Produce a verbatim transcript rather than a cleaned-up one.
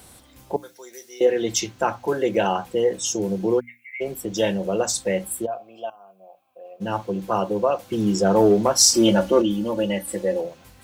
Come puoi vedere, le città collegate sono Bologna, Firenze, Genova, La Spezia, Milano, eh, Napoli, Padova, Pisa, Roma, Siena, Torino, Venezia e Verona.